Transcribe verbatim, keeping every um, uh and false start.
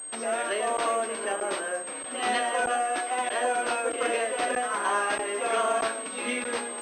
They hold each other, never ever forget that I brought you